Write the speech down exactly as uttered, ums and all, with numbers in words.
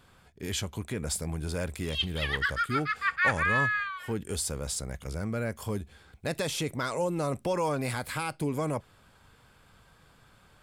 És akkor kérdeztem, hogy az erkélyek mire voltak jó. Arra, hogy összevesszenek az emberek, hogy ne tessék már onnan porolni, hát hátul van a...